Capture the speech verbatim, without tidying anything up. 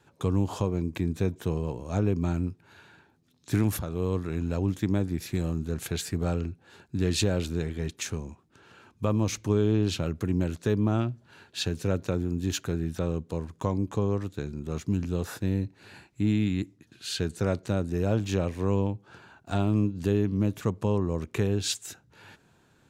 con un joven quinteto alemán triunfador en la última edición del Festival de Jazz de Guecho. Vamos pues al primer tema. Se trata de un disco editado por Concord en dos mil doce y se trata de Al Jarreau and the Metropole Orchestra